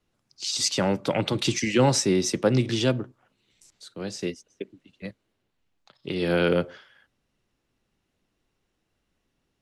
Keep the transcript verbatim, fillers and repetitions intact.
Ce qui en, en tant qu'étudiant, c'est c'est pas négligeable. Parce que ouais, c'est c'est compliqué. Et euh,